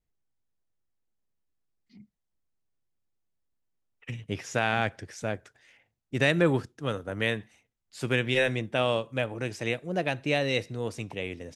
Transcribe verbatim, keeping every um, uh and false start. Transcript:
Exacto, exacto. Y también me gustó, bueno, también súper bien ambientado. Me acuerdo que salía una cantidad de desnudos increíbles